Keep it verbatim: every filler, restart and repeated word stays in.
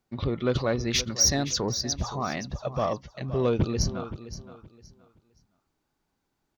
include localization of sound sources behind, above, and below the listener.